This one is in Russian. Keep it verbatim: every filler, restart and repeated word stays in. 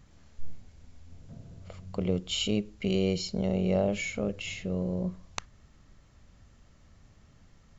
включи песню я шучу